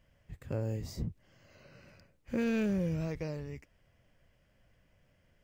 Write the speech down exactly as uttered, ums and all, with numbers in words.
because I gotta